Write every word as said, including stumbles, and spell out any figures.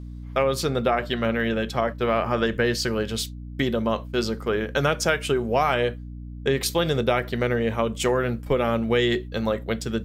that was in the documentary. They talked about how they basically just beat him up physically. And that's actually why they explained in the documentary how Jordan put on weight and like went to the